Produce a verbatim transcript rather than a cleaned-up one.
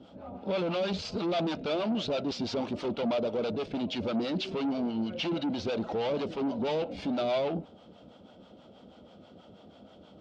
Olha, nós lamentamos a decisão que foi tomada agora definitivamente, foi um tiro de misericórdia, foi um golpe final.